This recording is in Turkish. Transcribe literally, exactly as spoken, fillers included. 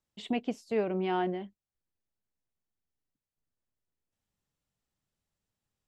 Düşmek istiyorum yani.